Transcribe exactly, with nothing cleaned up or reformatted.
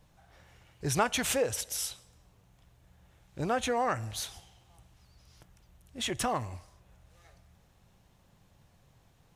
is not your fists, and not your arms. It's your tongue.